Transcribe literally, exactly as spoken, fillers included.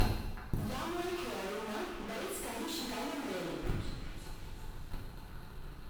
त्यामुळे खेळाडूंना बरेच काही शिकायला मिळेल.